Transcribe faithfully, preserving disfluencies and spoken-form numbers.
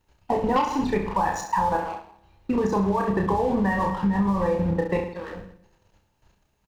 At Nelson's request, however, he was awarded the gold medal commemorating the victory.